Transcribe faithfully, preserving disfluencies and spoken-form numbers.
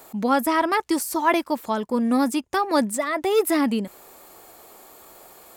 बजारमा त्यो सडेको फलको नजिक त म जाँदै जाँदिनँ।